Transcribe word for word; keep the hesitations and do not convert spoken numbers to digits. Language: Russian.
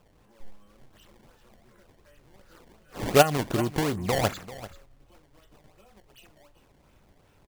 Самый крутой дождь.